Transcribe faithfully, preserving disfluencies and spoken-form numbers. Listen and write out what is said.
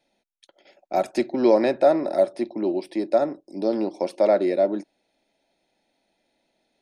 Artikulu honetan, artikulu guztietan, doinu jostalari erabiltzen